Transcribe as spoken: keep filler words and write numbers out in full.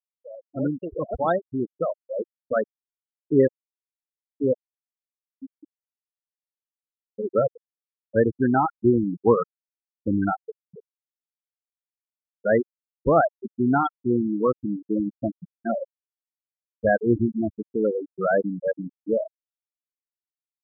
I mean, just apply it to yourself, right? Like, if, if, right, if you're not doing work, then you're not doing work, right? But if you're not doing work and you're doing something else that isn't necessarily driving that into